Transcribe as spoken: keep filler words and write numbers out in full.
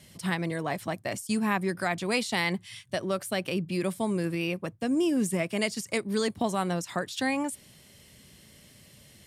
time in your life like this. You have your graduation that looks like a beautiful movie with the music, and it just, it really pulls on those heartstrings.